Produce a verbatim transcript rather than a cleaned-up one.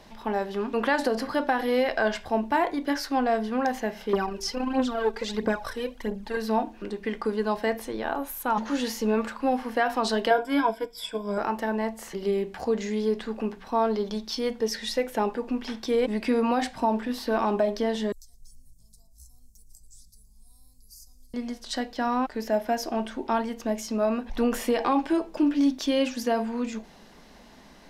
Je prends l'avion. Donc là je dois tout préparer, euh, je prends pas hyper souvent l'avion, là ça fait un petit moment genre, que je l'ai pas pris, peut-être deux ans, depuis le Covid en fait, il y a ça. Du coup je sais même plus comment faut faire, enfin j'ai regardé en fait sur euh, internet les produits et tout qu'on peut prendre, les liquides, parce que je sais que c'est un peu compliqué, vu que moi je prends en plus euh, un bagage litres chacun, que ça fasse en tout un litre maximum, donc c'est un peu compliqué je vous avoue. Du coup